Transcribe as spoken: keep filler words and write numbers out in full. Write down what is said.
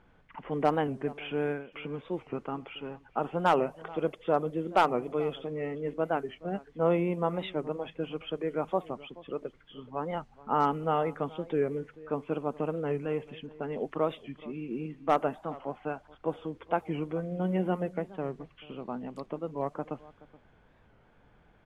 fundamenty przy przemysłówce, tam przy arsenale, które trzeba będzie zbadać, bo jeszcze nie, nie zbadaliśmy. No i mamy świadomość też, że przebiega fosa przez środek skrzyżowania, a no i konsultujemy z konserwatorem, na ile jesteśmy w stanie uprościć i, i zbadać tą fosę w sposób taki, żeby no nie zamykać całego skrzyżowania, bo to by była katastrofa.